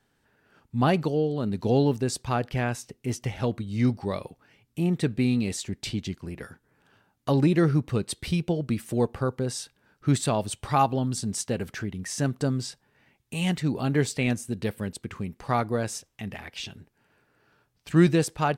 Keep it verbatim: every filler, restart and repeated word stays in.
My goal and the goal of this podcast is to help you grow into being a strategic leader. A leader who puts people before purpose, who solves problems instead of treating symptoms, and who understands the difference between progress and action. Through this podcast,